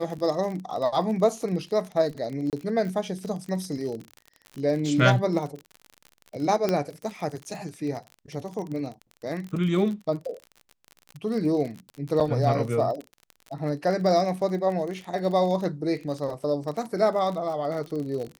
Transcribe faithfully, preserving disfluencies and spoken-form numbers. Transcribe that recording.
بحب العبهم العبهم بس المشكله في حاجه ان الاتنين ما ينفعش يتفتحوا في نفس اليوم، لان اشمعنى اللعبه اللي هت... اللعبه اللي هتفتحها هتتسحل فيها، مش هتخرج منها، فاهم؟ طول اليوم؟ فانت طول اليوم انت لو يا نهار يعني ف... ابيض. احنا هنتكلم بقى لو انا فاضي بقى ما وريش حاجه بقى واخد بريك مثلا، فلو فتحت لعبه اقعد العب عليها طول اليوم.